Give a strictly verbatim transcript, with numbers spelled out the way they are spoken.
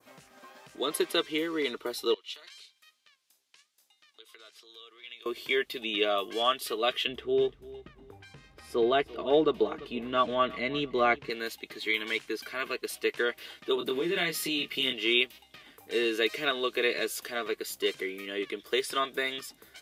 Once it's up here, we're going to press a little check. Wait for that to load. We're going to go here to the uh, wand selection tool. Select all the black. You do not want any black in this because you're going to make this kind of like a sticker. The, the way that I see P N G is I kind of look at it as kind of like a sticker. You know, you can place it on things,